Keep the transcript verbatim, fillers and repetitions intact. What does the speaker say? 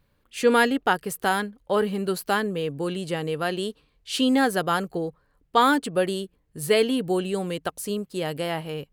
شمالی پاکستان اور ہندوستان میں بولی جانے والی شینا زبان کو پانچ بڑی ذیلی بولیوں میں تقسیم کیا گیا ہے ۔